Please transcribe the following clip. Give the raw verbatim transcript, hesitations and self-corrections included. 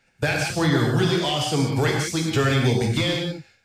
That's where your really awesome, great sleep journey will begin.